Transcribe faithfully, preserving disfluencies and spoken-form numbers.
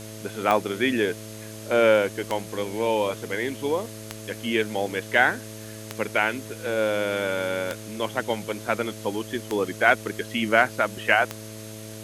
de les altres illes eh, que comprar-lo a la península, i aquí és molt més car, per tant, eh, no s'ha compensat en absolut la insularitat, perquè si va s'ha baixat